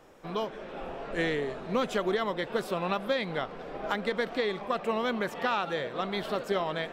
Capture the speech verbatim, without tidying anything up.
Eh, noi ci auguriamo che questo non avvenga, anche perché il quattro novembre scade l'amministrazione.